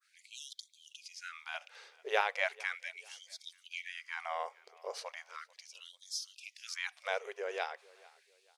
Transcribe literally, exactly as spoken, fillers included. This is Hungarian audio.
tíz ember Jáger Kendeni régen a, a szolidágot izolálni, ezért, mert ugye a Jáger